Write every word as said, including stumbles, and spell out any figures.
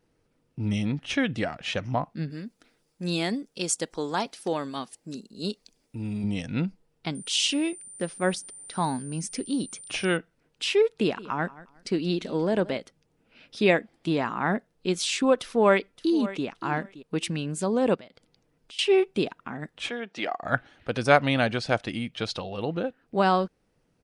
您吃点什么? Mm-hmm. 您 is the polite form of 你. 您. And 吃, the first tone, means to eat. 吃. 吃点儿, to eat a little bit. Here, 点儿 is short for 一点儿, which means a little bit. 吃点儿. 吃点儿. But does that mean I just have to eat just a little bit? Well,